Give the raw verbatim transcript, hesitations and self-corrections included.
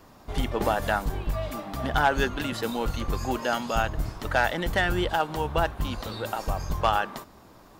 people bad than good. I always believe say more people good than bad. Because anytime we have more bad people, we have a bad